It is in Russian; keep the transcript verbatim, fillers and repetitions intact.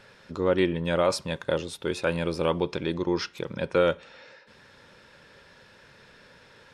говорили не раз, мне кажется, то есть они разработали игрушки. Это